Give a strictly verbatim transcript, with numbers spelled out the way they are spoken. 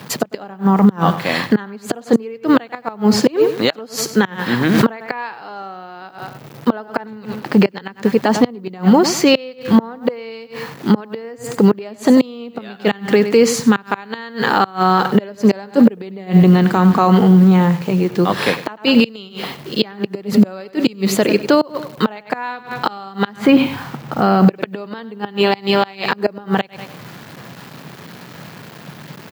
seperti orang normal. Okay. Nah, Miftar sendiri itu mereka kaum muslim, yeah. terus nah mm-hmm. mereka uh, melakukan kegiatan aktivitasnya di bidang musik, mode, mode, kemudian seni, pemikiran yeah. kritis, makanan, uh, dalam segala itu berbeda dengan kaum-kaum umumnya kayak gitu. Okay. Tapi gini, yang di garis bawah itu di Miftar itu mereka uh, masih uh, berpedoman dengan nilai-nilai agama mereka.